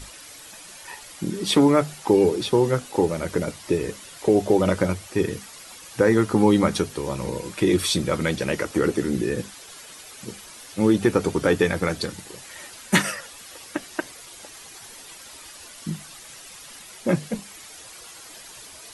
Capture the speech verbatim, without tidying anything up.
小学校、小学校がなくなって、高校がなくなって、大学も今ちょっとあの、経営不振で危ないんじゃないかって言われてるんで、置いてたとこ大体なくなっちゃうんで。